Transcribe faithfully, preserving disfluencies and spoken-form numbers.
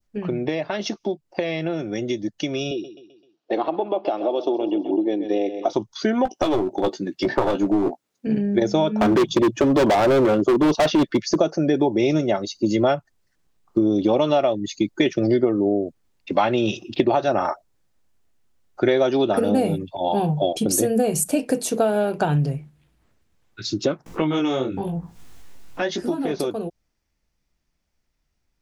음. 근데 한식 뷔페는 왠지 느낌이 내가 한 번밖에 안 가봐서 그런지 모르겠는데 가서 풀 먹다가 올 것 같은 느낌이어가지고 음. 그래서 단백질이 좀 더 많으면서도 사실 빕스 같은 데도 메인은 양식이지만 그 여러 나라 음식이 꽤 종류별로 많이 있기도 하잖아. 그래가지고 나는 근데 어, 어 어 근데 빕스인데 스테이크 추가가 안 돼. 아, 진짜? 그러면은 어 한식 그거는 뷔페에서 무조건